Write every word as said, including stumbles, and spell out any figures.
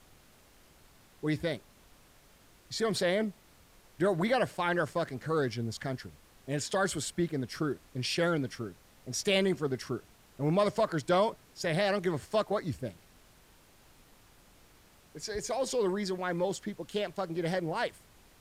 What do you think? You see what I'm saying? Dude, we got to find our fucking courage in this country. And it starts with speaking the truth and sharing the truth and standing for the truth. And when motherfuckers don't, say, hey, I don't give a fuck what you think. It's, it's also the reason why most people can't fucking get ahead in life.